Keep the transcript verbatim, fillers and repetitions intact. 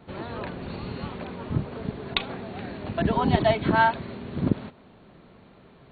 Padoon niya dahil ha.